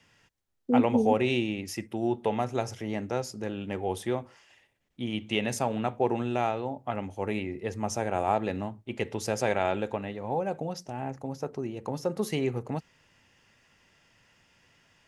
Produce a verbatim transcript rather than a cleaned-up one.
A lo Ujú. mejor y si tú tomas las riendas del negocio y tienes a una por un lado, a lo mejor y es más agradable, ¿no? Y que tú seas agradable con ellos. Hola, ¿cómo estás? ¿Cómo está tu día? ¿Cómo están tus hijos? ¿Cómo